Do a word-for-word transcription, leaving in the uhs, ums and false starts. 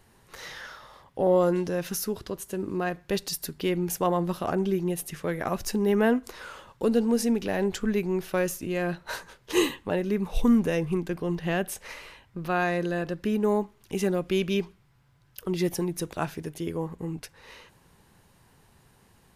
Und äh, versuche trotzdem mein Bestes zu geben. Es war mir einfach ein Anliegen, jetzt die Folge aufzunehmen. Und dann muss ich mich gleich entschuldigen, falls ihr meine lieben Hunde im Hintergrund hört, weil äh, der Bino ist ja noch ein Baby und ist jetzt noch nicht so brav wie der Diego. Und